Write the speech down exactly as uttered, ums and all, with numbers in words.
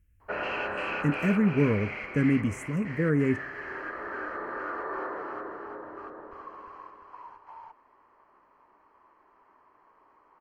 In every world, there may be slight variation.